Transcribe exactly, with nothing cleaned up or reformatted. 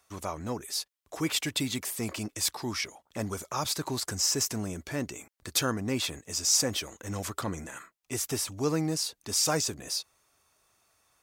without notice. Quick strategic thinking is crucial, and with obstacles consistently impending, determination is essential in overcoming them. It's this willingness, decisiveness,